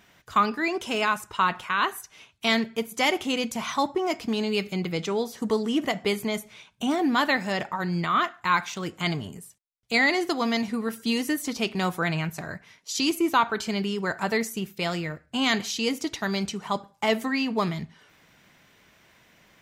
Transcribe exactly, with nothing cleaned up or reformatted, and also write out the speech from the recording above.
Conquering Chaos podcast, and it's dedicated to helping a community of individuals who believe that business and motherhood are not actually enemies. Erin is the woman who refuses to take no for an answer. She sees opportunity where others see failure, and she is determined to help every woman